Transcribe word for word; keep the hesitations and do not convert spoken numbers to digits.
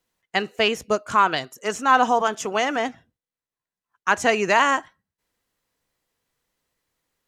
and Facebook comments. It's not a whole bunch of women. I'll tell you that.